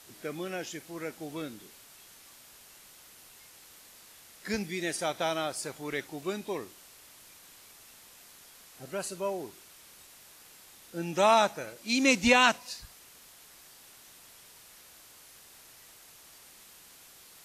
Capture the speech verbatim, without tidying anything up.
Dă mână și fură cuvântul. Când vine Satana să fure cuvântul? Ar vrea să vă aud. Îndată, imediat.